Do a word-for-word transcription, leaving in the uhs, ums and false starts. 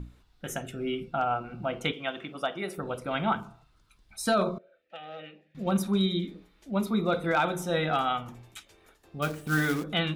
essentially um, like taking other people's ideas for what's going on. So um, once we once we look through, I would say um, look through, and